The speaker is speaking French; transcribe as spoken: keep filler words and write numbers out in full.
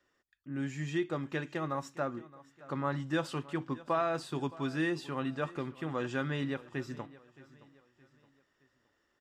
le juger comme quelqu'un d'instable, comme un leader sur qui on peut pas se reposer, sur un leader comme qui on va jamais élire président.